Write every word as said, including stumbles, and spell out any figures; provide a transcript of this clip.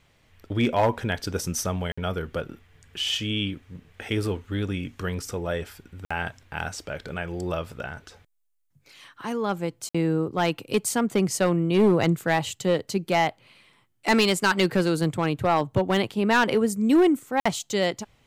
we all connect to this in some way or another, but she, Hazel, really brings to life that aspect, and I love that. I love it too. Like, it's something so new and fresh to to get. I mean, it's not new because it was in twenty twelve, but when it came out, it was new and fresh to, to